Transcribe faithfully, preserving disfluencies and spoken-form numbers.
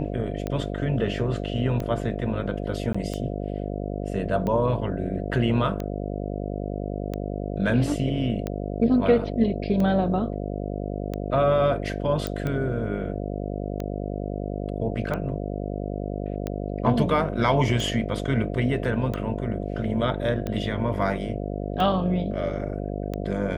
Euh, je pense qu'une des choses qui ont facilité mon adaptation ici, c'est d'abord le climat, même si, Ils ont quel voilà, type de climat là-bas? Euh, je pense que tropical, non? En tout Oh, cas, là où je suis, parce que le pays est tellement grand que le climat est légèrement varié oh oui. euh, d'un